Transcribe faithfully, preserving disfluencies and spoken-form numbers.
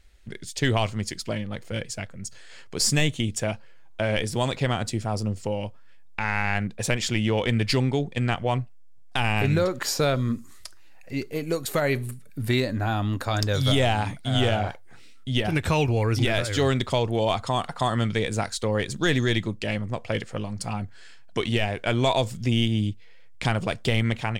it's too hard for me to explain in like thirty seconds. But Snake Eater uh, is the one that came out in two thousand four, and essentially you're in the jungle in that one. And it looks um, it, it looks very Vietnam kind of. Um, yeah, yeah. Uh, Yeah, in the Cold War, isn't yeah, it? Yeah, it's during the Cold War. I can't, I can't remember the exact story. It's a really, really good game. I've not played it for a long time, but yeah, a lot of the kind of like game mechanics